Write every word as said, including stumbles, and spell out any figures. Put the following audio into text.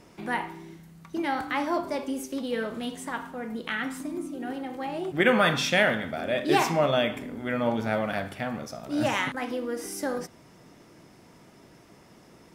But you know, I hope that this video makes up for the absence, you know, in a way. We don't mind sharing about it. Yeah. It's more like we don't always want to have cameras on us. Yeah, like it was so